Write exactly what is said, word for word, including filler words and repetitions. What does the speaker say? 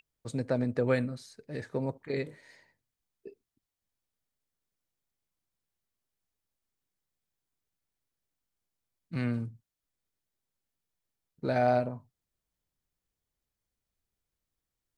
los netamente buenos. Es como que mm, claro.